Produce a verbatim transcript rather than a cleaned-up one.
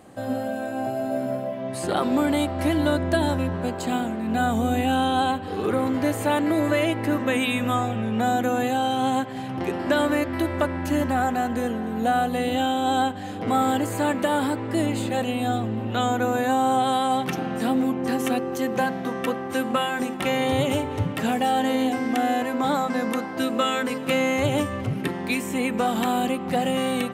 सामने खलोता वे पछाण ना होया, रोंदे सानू वेख बेईमान ना रोया। किद्दां वे तू पत्थरां ना दिल ला लिया, मार साडा हक शरेआम ना रोया। झूठा मूठा सच दा तू पुत बन के खड़ा रे अमर मावे बुत बन के, किसी बहार करे